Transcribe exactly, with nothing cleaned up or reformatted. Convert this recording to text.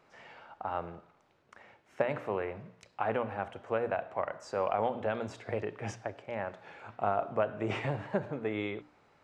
Um, thankfully, I don't have to play that part, so I won't demonstrate it because I can't. Uh, but the the